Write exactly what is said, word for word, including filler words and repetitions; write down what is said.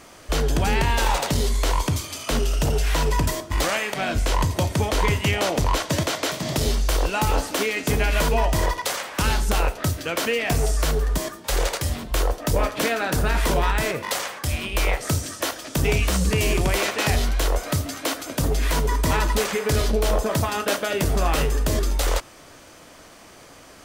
Wow. Ravers for fucking you. Last page in the book. Hazard, the bass. For killers, that's why. Yes. D C, where you there? As we give it a quarter pound of baseline.